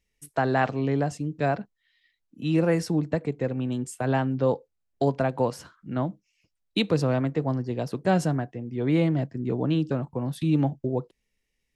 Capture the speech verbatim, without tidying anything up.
instalarle la SIM card y resulta que termina instalando otra cosa, ¿no? Y pues obviamente cuando llegué a su casa me atendió bien, me atendió bonito, nos conocimos, hubo